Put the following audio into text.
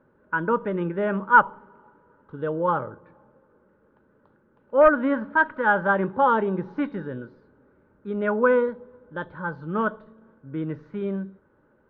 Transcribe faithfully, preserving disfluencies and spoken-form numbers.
and opening them up to the world. All these factors are empowering citizens in a way that has not been seen